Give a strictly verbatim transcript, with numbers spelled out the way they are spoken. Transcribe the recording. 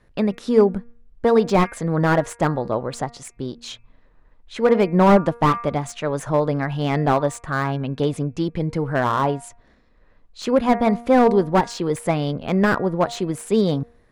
In the cube, Billy Jackson would not have stumbled over such a speech. She would have ignored the fact that Esther was holding her hand all this time and gazing deep into her eyes. She would have been filled with what she was saying and not with what she was seeing.